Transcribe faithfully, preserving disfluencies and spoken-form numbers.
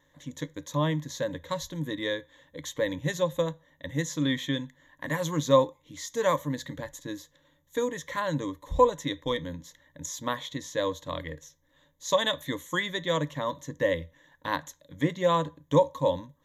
He took the time to send a custom video explaining his offer and his solution, and as a result, he stood out from his competitors, filled his calendar with quality appointments, and smashed his sales targets. Sign up for your free Vidyard account today at vidyard dot com